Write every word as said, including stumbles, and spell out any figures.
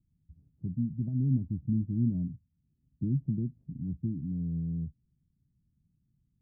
Fordi det var noget, man kunne smide sig udenom. Det er ikke så let, måske med